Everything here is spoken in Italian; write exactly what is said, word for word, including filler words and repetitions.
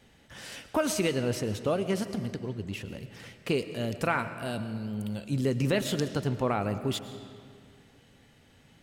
Cosa si vede nelle serie storiche? Esattamente quello che dice lei, che eh, tra ehm, il diverso delta temporale in cui